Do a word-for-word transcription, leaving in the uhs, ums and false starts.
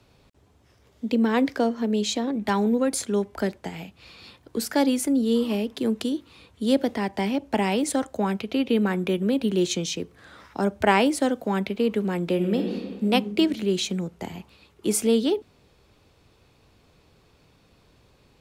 Demand curve हमेशा downward slope करता है। उसका रीज़न ये है क्योंकि ये बताता है प्राइस और क्वांटिटी डिमांडेड में रिलेशनशिप, और प्राइस और क्वांटिटी डिमांडेड में नेगेटिव रिलेशन होता है, इसलिए ये